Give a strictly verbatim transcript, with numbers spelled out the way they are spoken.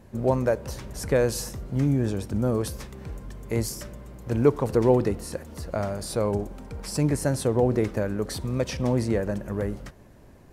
One that scares new users the most is the look of the raw data set. Uh, so single sensor raw data looks much noisier than array.